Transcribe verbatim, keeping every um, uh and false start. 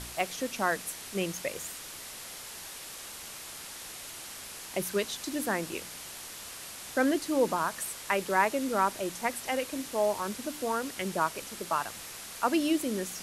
Extra Charts namespace. I switch to Design View. From the toolbox, I drag and drop a text edit control onto the form and dock it to the bottom. I'll be using this